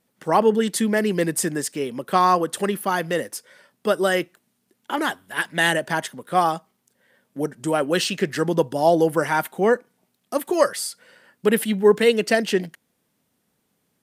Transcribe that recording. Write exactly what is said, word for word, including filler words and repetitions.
probably too many minutes in this game. McCaw with twenty-five minutes. But, like, I'm not that mad at Patrick McCaw. Would, do I wish he could dribble the ball over half court? Of course. But if you were paying attention